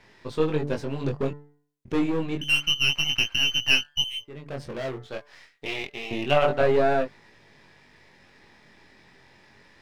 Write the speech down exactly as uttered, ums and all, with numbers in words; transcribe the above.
nosotros y te hacemos un descuento. He pedido mil y quieren cancelarlo, o sea, eh, eh, la verdad ya